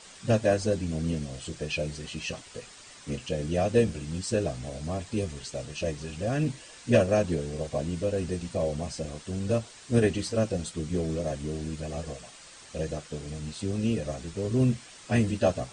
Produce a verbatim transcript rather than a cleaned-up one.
Datează din o mie nouă sute șaizeci și șapte. Mircea Eliade împlinise la nouă martie vârsta de șaizeci de ani, iar Radio Europa Liberă îi dedica o masă rotundă înregistrată în studioul radioului de la Roma. Redactorul emisiunii, Radu Dolun, a invitat